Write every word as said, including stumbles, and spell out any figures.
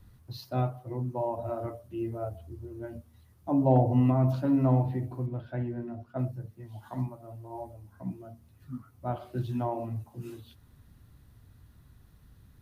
Astaghfirullah Rabbi ve etûbü ileyh. Allahümme adkhilna fi kulli khayrin adkhalte fi Muhammeden ve âli Muhammed ve akhrijna min kulli